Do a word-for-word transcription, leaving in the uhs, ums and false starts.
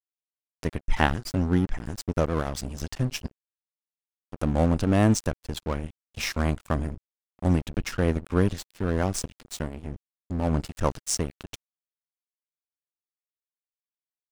They could pass and repass without arousing his attention. But the moment a man stepped his way, he shrank from him, only to betray the greatest curiosity concerning him the moment he felt it safe to